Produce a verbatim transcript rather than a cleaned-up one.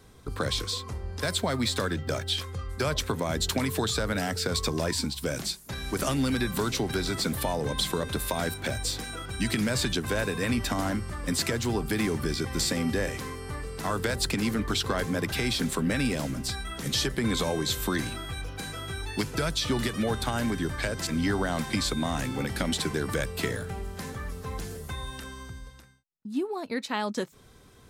are precious. That's why we started Dutch. Dutch provides twenty-four seven access to licensed vets with unlimited virtual visits and follow-ups for up to five pets. You can message a vet at any time and schedule a video visit the same day. Our vets can even prescribe medication for many ailments, and shipping is always free. With Dutch, you'll get more time with your pets and year-round peace of mind when it comes to their vet care. You want your child to